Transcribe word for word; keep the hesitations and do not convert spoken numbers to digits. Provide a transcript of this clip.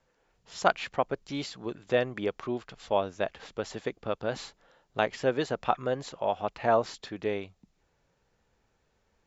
Such properties would then be approved for that specific purpose, like serviced apartments or hotels today.